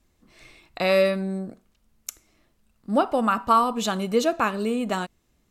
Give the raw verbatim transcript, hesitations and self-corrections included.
Euh, moi, pour ma part, j'en ai déjà parlé dans